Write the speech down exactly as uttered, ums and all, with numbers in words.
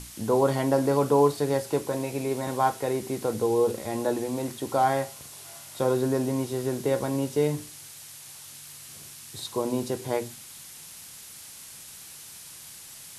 Door handle देखो, door से escape करने के लिए मैंने बात करी थी, तो डोर हैंडल भी मिल चुका है। चलो जल्दी जल्दी नीचे चलते हैं अपन। नीचे इसको नीचे फेंक,